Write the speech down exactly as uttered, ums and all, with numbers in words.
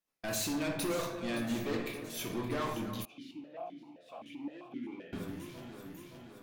Un sénateur et un évêque se regardent difficilement.